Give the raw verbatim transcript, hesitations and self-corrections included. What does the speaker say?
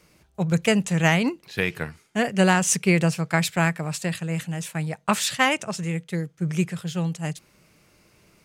op bekend terrein. Zeker. De laatste keer dat we elkaar spraken was ter gelegenheid van je afscheid als directeur publieke gezondheid.